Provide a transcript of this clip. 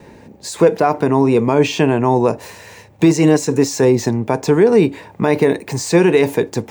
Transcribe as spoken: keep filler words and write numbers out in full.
swept up in all the emotion and all the busyness of this season, but to really make a concerted effort to